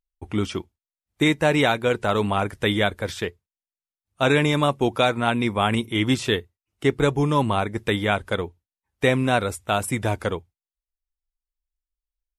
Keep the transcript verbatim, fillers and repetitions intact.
મોકલું છું. તે તારી આગળ તારો માર્ગ તૈયાર કરશે. અરણ્યમાં પોકારનારની વાણી એવી છે કે પ્રભુનો માર્ગ તૈયાર કરો, તેમના રસ્તા સીધા કરો.